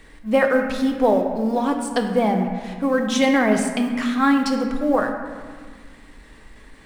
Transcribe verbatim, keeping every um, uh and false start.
There are people, lots of them, who are generous and kind to the poor.